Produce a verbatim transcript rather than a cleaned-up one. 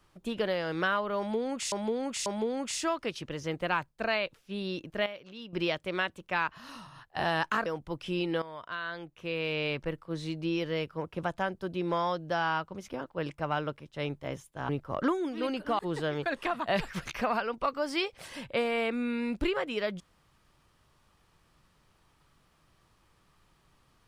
Tigre Mauro Muscio, Muscio, Muscio che ci presenterà tre, fi, tre libri a tematica eh, un pochino anche, per così dire, che va tanto di moda. Come si chiama quel cavallo che c'è in testa? L'unico, l'un, l'unico scusami quel cavallo. Eh, quel cavallo un po' così. E, prima di raggiungere